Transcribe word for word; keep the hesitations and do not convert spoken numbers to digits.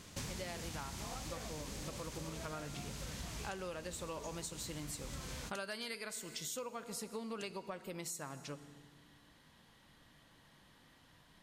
ed è arrivato, dopo, dopo lo comunica la regia. Allora, adesso lo, ho messo il silenzioso. Allora, Daniele Grassucci, solo qualche secondo, leggo qualche messaggio.